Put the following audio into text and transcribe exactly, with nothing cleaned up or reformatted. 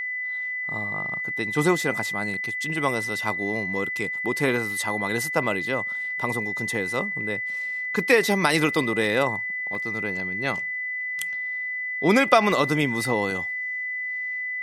어, 그때 조세호 씨랑 같이 많이 이렇게 찜질방에서 자고 뭐 이렇게 모텔에서도 자고 막 이랬었단 말이죠. 방송국 근처에서. 근데 그때 참 많이 들었던 노래예요. 어떤 노래냐면요. 오늘 밤은 어둠이 무서워요.